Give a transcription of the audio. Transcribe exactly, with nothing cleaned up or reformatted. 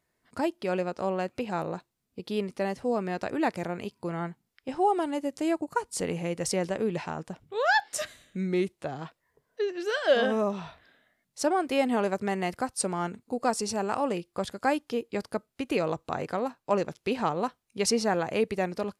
Kaikki olivat olleet pihalla ja kiinnittäneet huomiota yläkerran ikkunaan ja huomanneet, että joku katseli heitä sieltä ylhäältä. What? Mitä? Oh. Saman tien he olivat menneet katsomaan, kuka sisällä oli, koska kaikki, jotka piti olla paikalla, olivat pihalla ja sisällä ei pitänyt olla